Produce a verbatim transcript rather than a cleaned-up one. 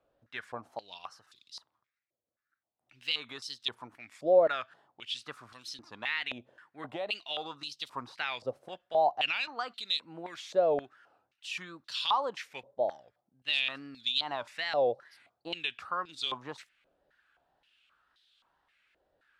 different philosophies. Vegas is different from Florida, which is different from Cincinnati. We're getting all of these different styles of football, and I liken it more so to college football than the N F L in the terms of just